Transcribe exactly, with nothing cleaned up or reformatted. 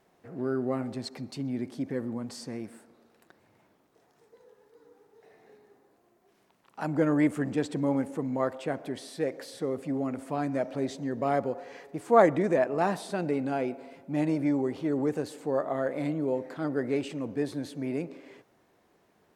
We want to just continue to keep everyone safe. I'm going to read for just a moment from Mark chapter six, so if you want to find that place in your Bible. Before I do that, last Sunday night, many of you were here with us for our annual congregational business meeting.